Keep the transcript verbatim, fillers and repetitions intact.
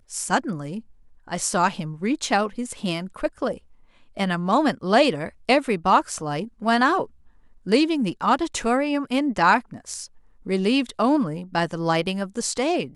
Suddenly, I saw him reach out his hand quickly, and a moment later every box light went out, leaving the auditorium in darkness, relieved only by the lighting of the stage.